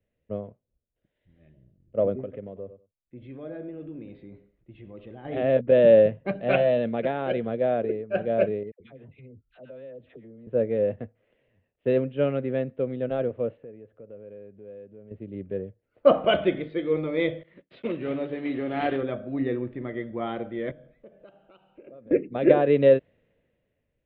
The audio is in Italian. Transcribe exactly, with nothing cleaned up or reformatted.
no? Eh, Provo in qualche modo. Ti ci vuole almeno due mesi. Ti ci vuoi, ce l'hai? Eh beh, eh, magari, magari, magari, magari ad averci, mi sa che se un giorno divento milionario forse riesco ad avere due, due mesi liberi. A parte che secondo me se un giorno sei milionario la Puglia è l'ultima che guardi, eh. Vabbè, magari nel